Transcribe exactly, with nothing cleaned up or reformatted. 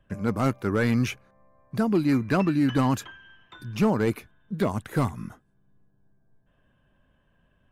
About the range, w w w dot jorik dot com.